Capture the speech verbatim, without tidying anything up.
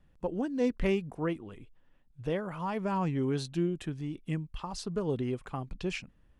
But when they pay greatly, their high value is due to the impossibility of competition.